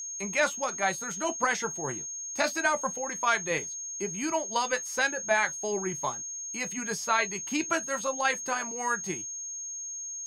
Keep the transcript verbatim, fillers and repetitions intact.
And guess what, guys? There's no pressure for you. Test it out for forty-five days. If you don't love it, send it back, full refund. If you decide to keep it, there's a lifetime warranty.